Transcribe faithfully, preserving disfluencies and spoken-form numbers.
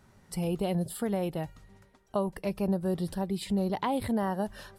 het heden en het verleden. Ook erkennen we de traditionele eigenaren